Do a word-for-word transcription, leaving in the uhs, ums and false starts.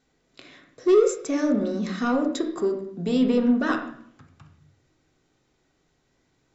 Please tell me how to cook bibimbap.